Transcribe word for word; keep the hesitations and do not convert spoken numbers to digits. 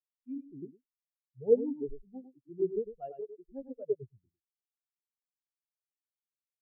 কিন্তু মই মোৰ বস্তুবোৰ ইতিমধ্যে শ্লাইডত উঠাই থকা দেখিছিলোঁ।